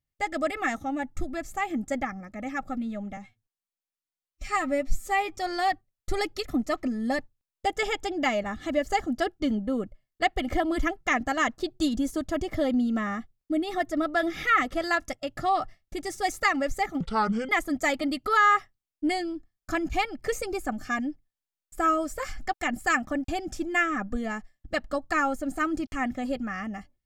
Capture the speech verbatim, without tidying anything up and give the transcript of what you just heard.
แต่ก็บ่ได้หมายความว่าทุกเว็บไซต์หันจะดังแล้วก็ได้รับความนิยมได้ถ้าเว็บไซต์จนเลิศธุรกิจของเจ้าก็เลิศแต่จะเฮ็ดจังได๋ล่ะให้เว็บไซต์ของเจ้าดึงดูดและเป็นเครื่องมือทั้งการตลาดที่ดีที่สุดเท่าที่เคยมีมามื้อนี้เฮาจะมาเบิ่งห้าเคล็ดลับจาก Echo ที่จะช่วยสร้างเว็บไซต์ของท่านให้น่าสนใจกันดีกว่า หนึ่ง คอนเทนต์คือสิ่งที่สำคัญเซาซะกับการสร้างคอนเทนต์ที่น่าเบื่อแบบเก่าๆซ้ำๆที่ท่านเคยเฮ็ดมานะ